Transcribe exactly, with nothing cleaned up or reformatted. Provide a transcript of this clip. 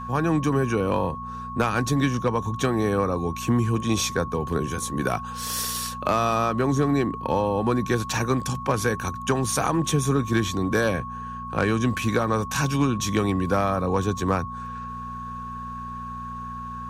환영 좀 해줘요. 나 안 챙겨줄까봐 걱정이에요. 라고 김효진 씨가 또 보내주셨습니다. 아, 명수 형님, 어, 어머니께서 작은 텃밭에 각종 쌈 채소를 기르시는데, 아, 요즘 비가 안 와서 타 죽을 지경입니다. 라고 하셨지만,